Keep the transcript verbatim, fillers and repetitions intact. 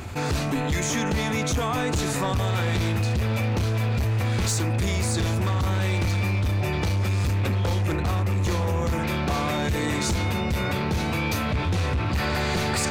but you should really try to find some peace of mind and open up your eyes.